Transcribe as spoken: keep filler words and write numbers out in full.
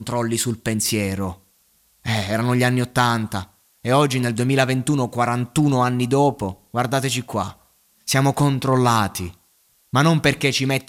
controlli sul pensiero. Eh, erano gli anni ottanta e oggi nel duemilaventuno, quarantuno anni dopo, guardateci qua, siamo controllati. Ma non perché ci mettono